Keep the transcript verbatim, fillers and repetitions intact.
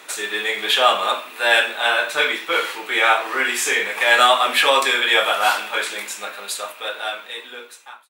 in English armour, then uh, Toby's book will be out really soon. Okay, and I'll, I'm sure I'll do a video about that and post links and that kind of stuff. But um, it looks absolutely